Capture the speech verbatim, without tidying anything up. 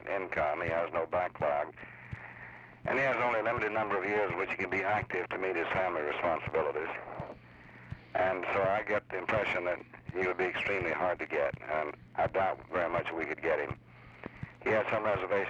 income. He has no backlog. And he has only a limited number of years in which he can be active to meet his family responsibilities. And so I get the impression that he would be extremely hard to get, and I doubt very much we could get him. He has some reservations